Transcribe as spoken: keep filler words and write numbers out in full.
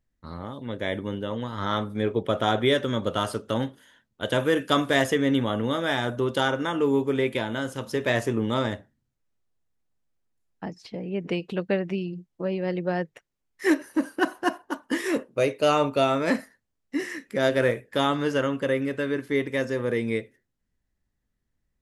हाँ मैं गाइड बन जाऊंगा, हाँ मेरे को पता भी है तो मैं बता सकता हूँ। अच्छा फिर कम पैसे में नहीं मानूंगा मैं, दो चार ना लोगों को लेके आना, सबसे पैसे लूंगा मैं। अच्छा, ये देख लो, कर दी वही वाली बात। भाई काम काम है, क्या करें, काम में शर्म करेंगे तो फिर पेट कैसे भरेंगे।